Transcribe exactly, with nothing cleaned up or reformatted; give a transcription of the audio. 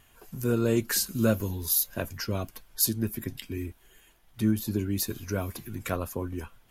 The lake's levels have dropped significantly due to the recent drought in California.